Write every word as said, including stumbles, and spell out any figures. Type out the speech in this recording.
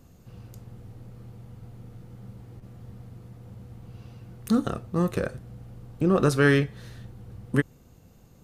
Oh, okay. You know what? That's very